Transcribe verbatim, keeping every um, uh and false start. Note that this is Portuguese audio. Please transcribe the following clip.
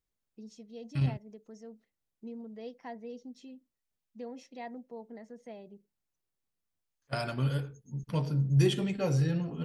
A gente via Hum. direto. Depois eu me mudei, casei, a gente deu um esfriado um pouco nessa série. Caramba, é, pronto, desde que eu me casei, eu não,